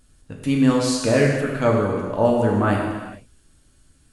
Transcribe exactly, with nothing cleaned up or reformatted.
The females scattered for cover with all their might.